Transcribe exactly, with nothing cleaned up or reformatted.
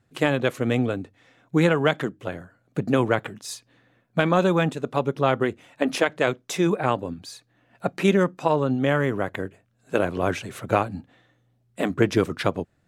Canada from England. We had a record player, but no records. My mother went to the public library and checked out two albums, a Peter, Paul and Mary record that I've largely forgotten, and Bridge Over Troubled